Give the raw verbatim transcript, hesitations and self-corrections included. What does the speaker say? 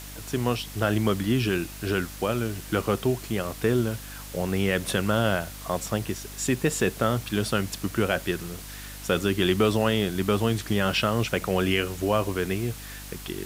Tu sais, moi, dans l'immobilier, je, je le vois, là, le retour clientèle, là, on est habituellement entre cinq et c'était sept ans, puis là, c'est un petit peu plus rapide. Là. C'est-à-dire que les besoins, les besoins du client changent, fait qu'on les revoit revenir. Fait que